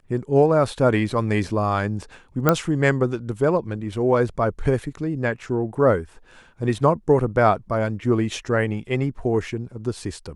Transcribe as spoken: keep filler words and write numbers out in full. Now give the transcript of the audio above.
In all our studies on these lines, we must remember that development is always by perfectly natural growth, and is not brought about by unduly straining any portion of the system.